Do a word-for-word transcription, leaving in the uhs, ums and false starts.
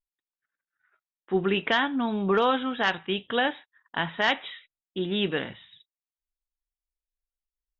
Publicà nombrosos articles, assaigs i llibres.